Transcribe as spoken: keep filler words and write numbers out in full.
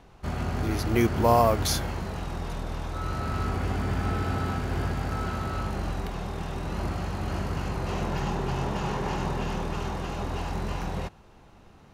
These new blogs.